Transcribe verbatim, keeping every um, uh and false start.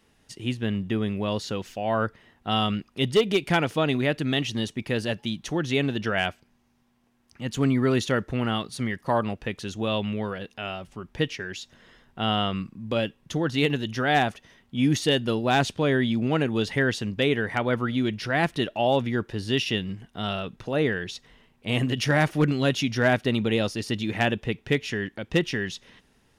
He's been doing well so far. Um, it did get kind of funny. We have to mention this because at the towards the end of the draft, it's when you really start pulling out some of your Cardinal picks as well, more uh, for pitchers. Um, but towards the end of the draft, you said the last player you wanted was Harrison Bader. However, you had drafted all of your position uh, players, and the draft wouldn't let you draft anybody else. They said you had to pick picture, uh, pitchers.